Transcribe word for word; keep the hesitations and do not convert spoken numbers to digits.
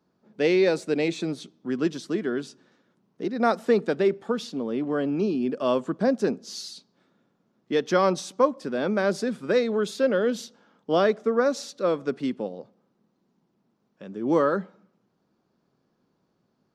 They, as the nation's religious leaders, they did not think that they personally were in need of repentance. Yet John spoke to them as if they were sinners like the rest of the people. And they were.